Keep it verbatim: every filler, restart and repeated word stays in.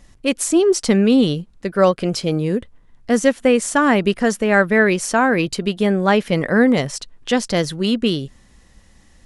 "It seems to me," the girl continued, "as if they sigh because they are very sorry to begin life in earnest, just as we be."